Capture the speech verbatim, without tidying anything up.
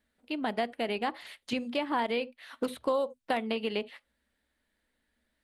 की मदद करेगा जिम के हर एक उसको करने के लिए।